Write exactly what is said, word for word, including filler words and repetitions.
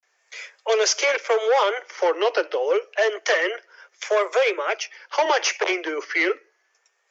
On a scale from one for not at all and ten for very much, how much pain do you feel?